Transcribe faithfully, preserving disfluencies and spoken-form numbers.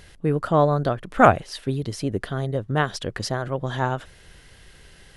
We will call on Doctor Price for you to see the kind of master Cassandra will have.